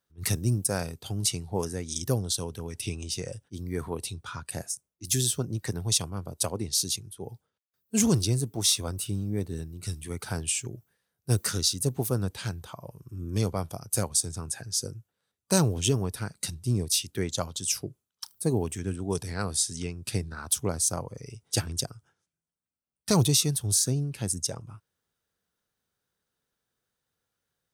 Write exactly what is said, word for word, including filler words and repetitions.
你们肯定在通勤或者在移动的时候都会听一些音乐或者听 podcast， 也就是说你可能会想办法找点事情做。那如果你今天是不喜欢听音乐的人，你可能就会看书，那可惜这部分的探讨、嗯、没有办法在我身上产生，但我认为它肯定有其对照之处。这个我觉得如果等一下有时间可以拿出来稍微讲一讲，但我就先从声音开始讲吧。